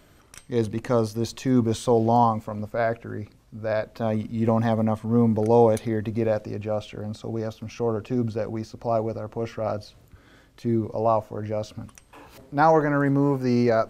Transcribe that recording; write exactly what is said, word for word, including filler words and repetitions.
is because this tube is so long from the factory that uh, you don't have enough room below it here to get at the adjuster, and so we have some shorter tubes that we supply with our push rods to allow for adjustment. Now we're going to remove the, uh,